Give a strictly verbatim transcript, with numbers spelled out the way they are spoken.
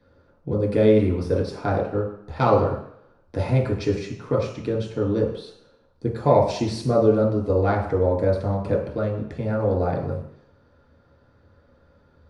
When the gaiety was at its height, her pallor, the handkerchief she crushed against her lips, the cough she smothered under the laughter while Gaston kept playing the piano lightly,